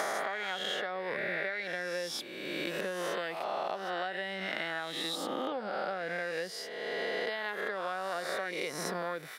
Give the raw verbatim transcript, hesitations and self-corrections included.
starting out the show very nervous because like I was eleven and I was just uh, nervous. Then after a while I started getting some more of the